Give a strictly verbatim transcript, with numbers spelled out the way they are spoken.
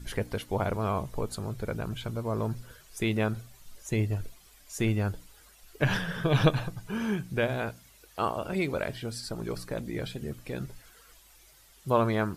És kettes pohár van a polcomon, töredelmesen bevallom. Szégyen, szégyen, szégyen. De a Jégvarázs is azt hiszem, hogy Oscar díjas egyébként. Valamilyen